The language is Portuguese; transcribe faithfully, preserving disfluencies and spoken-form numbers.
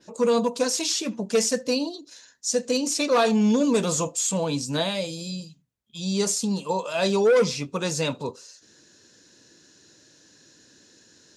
procurando o que assistir, porque você tem, você tem, sei lá, inúmeras opções, né? E, e assim, aí hoje, por exemplo,